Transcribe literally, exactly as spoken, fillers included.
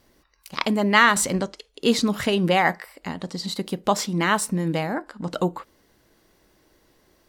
Ja, en daarnaast, en dat is nog geen werk, uh, dat is een stukje passie naast mijn werk, wat ook